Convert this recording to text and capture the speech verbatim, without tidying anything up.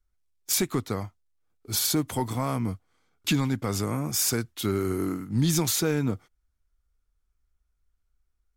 ces quotas, ce programme qui n'en est pas un, cette euh, mise en scène